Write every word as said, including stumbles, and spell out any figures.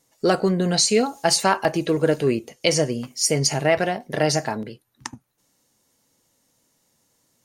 La condonació es fa a títol gratuït, és a dir, sense rebre res a canvi.